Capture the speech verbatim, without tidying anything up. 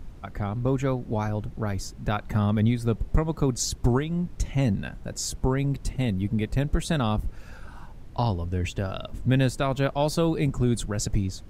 dot com, mojo wild rice dot com, and use the promo code spring ten. That's spring ten. You can get ten percent off all of their stuff. Mint Nostalgia also includes recipes